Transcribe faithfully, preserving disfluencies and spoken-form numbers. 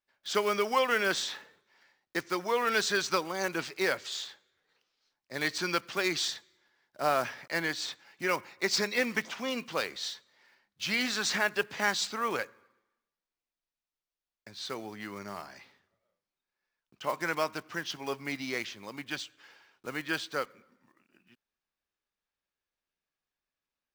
So in the wilderness, if the wilderness is the land of ifs, and it's in the place, uh, and it's, you know, it's an in-between place. Jesus had to pass through it. And so will you and I. I'm talking about the principle of mediation. Let me just, let me just, uh,